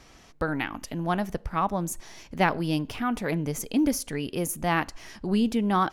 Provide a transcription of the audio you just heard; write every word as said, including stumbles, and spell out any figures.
burnout. And one of the problems that we encounter in this industry is that we do not